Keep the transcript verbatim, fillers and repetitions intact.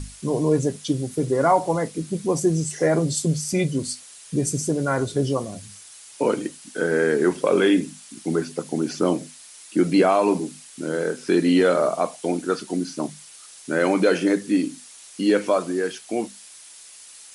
no, no Executivo Federal? Como é que, que vocês esperam de subsídios desses seminários regionais? Olha, é, eu falei no começo da comissão que o diálogo, né, seria a tônica dessa comissão, né, onde a gente ia fazer as